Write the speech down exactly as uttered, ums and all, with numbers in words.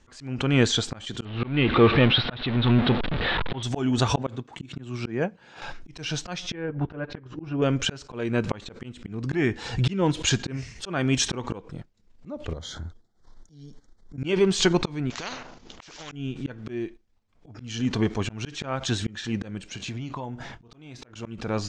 Maksimum to nie jest szesnaście, to już mniej, tylko już miałem szesnaście, więc on mi to pozwolił zachować, dopóki ich nie zużyję. I te szesnaście buteleczek zużyłem przez kolejne dwadzieścia pięć minut gry, ginąc przy tym co najmniej czterokrotnie. No proszę. I nie wiem, z czego to wynika, czy oni jakby obniżyli tobie poziom życia, czy zwiększyli damage przeciwnikom, bo to nie jest tak, że oni teraz